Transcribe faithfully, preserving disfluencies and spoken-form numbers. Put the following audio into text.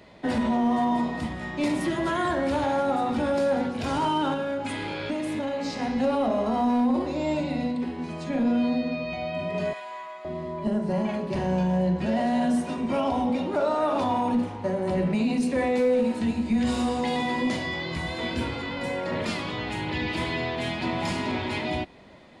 Into my lover's arms, this much I know is true. That God bless the broken road that led me straight to you.